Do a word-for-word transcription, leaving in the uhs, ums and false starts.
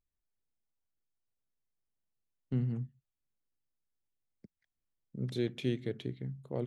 हुँ, हुँ। जी, ठीक है, ठीक है। कॉल